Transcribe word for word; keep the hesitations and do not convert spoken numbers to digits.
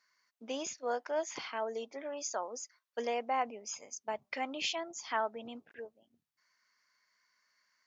These workers have little resource for labor abuses, but conditions have been improving.